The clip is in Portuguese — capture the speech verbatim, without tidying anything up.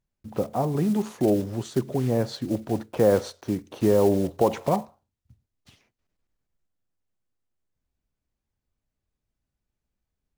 Tá, além do Flow, você conhece o podcast que é o Podpah?